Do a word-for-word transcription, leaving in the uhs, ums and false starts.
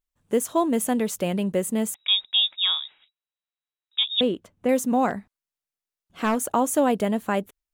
This whole misunderstanding business. Wait, there's more. House also identified